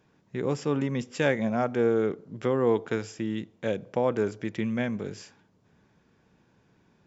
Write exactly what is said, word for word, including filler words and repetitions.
it also limits check and other bureaucracy at borders between members